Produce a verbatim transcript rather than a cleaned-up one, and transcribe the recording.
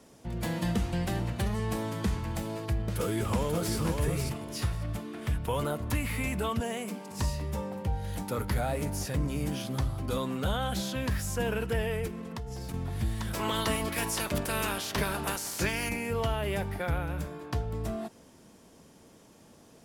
Той голос летить понад тихий Донець, торкається ніжно до наших сердець. Маленька ця пташка, а сила яка